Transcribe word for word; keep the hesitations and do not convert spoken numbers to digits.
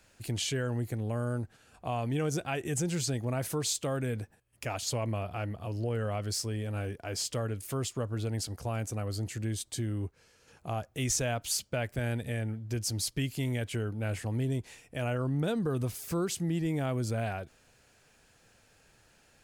we can share and we can learn. Um, you know, it's, I, it's interesting. When I first started, gosh, so I'm a, I'm a lawyer, obviously, and I, I started first representing some clients, and I was introduced to uh, A S A Ps back then and did some speaking at your national meeting. And I remember the first meeting I was at,